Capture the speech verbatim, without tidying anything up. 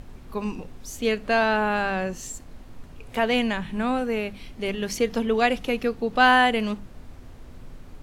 como ciertas cadenas, ¿no? De, de los ciertos lugares que hay que ocupar en un